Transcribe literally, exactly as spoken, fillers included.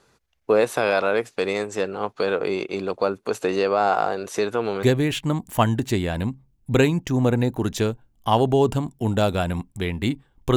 puedes agarrar experiencia, ¿no? Pero, y, y lo cual pues te lleva a, en cierto momento. ഗവേഷണം fund ചെയ്യാനും brain ട്യൂമറിനെക്കുറിച്ച് അവബോധം ഉണ്ടാകാനും വേണ്ടി